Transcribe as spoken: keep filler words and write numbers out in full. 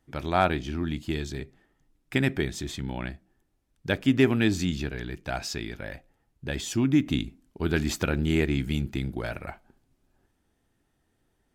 parlare, Gesù gli chiese: «Che ne pensi, Simone? Da chi devono esigere le tasse i re? Dai sudditi o dagli stranieri vinti in guerra?»